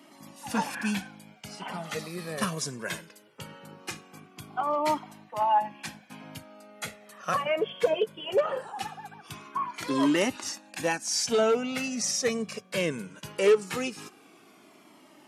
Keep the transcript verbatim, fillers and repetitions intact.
Fifty thousand rand. Oh gosh. I, I am shaking. Let that slowly sink in. Every